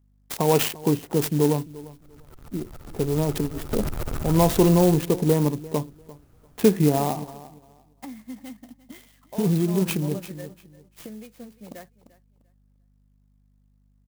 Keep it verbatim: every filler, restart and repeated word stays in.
savaş politikasında olan teröre açılmıştı. Ondan sonra ne olmuştu hatırlayamadım da. Tüh ya. Üzüldüm şimdi. Şimdi konuşmayacak.